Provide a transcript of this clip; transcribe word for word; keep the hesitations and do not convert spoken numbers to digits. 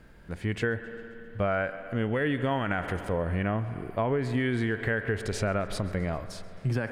the future. But I mean, where are you going after Thor? You know, always use your characters to set up something else. Exactly.